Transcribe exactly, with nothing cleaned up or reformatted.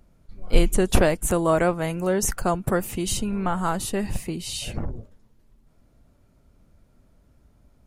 It attracts a lot of anglers come for fishing mahasher fish.